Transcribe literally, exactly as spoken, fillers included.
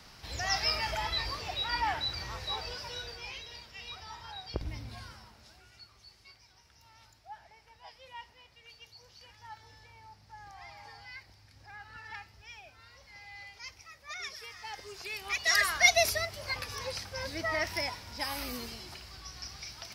Attends, je peux descendre pour ramener les cheveux. Je vais te la faire, j'arrive.